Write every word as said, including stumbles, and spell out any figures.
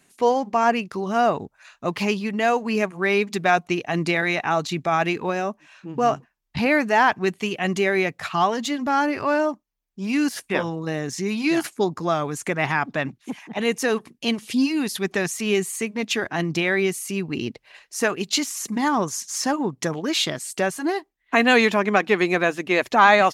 full body glow. Okay. You know, we have raved about the Undaria algae body oil. Mm-hmm. Well, pair that with the Undaria collagen body oil. Youthful, yeah. Liz, your youthful yeah. glow is going to happen. And it's uh, infused with Osea's signature Undaria seaweed. So it just smells so delicious, doesn't it? I know you're talking about giving it as a gift. I also